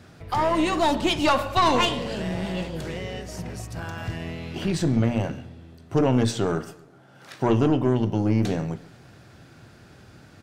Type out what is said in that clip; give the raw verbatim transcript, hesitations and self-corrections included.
Oh, you gonna get your food. He's a man put on this earth for a little girl to believe in.